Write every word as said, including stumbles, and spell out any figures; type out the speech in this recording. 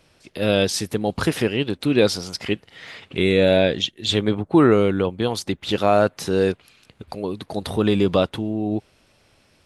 Euh, c'était mon préféré de tous les Assassin's Creed et euh, j- j'aimais beaucoup le- l'ambiance des pirates, euh, con- de contrôler les bateaux.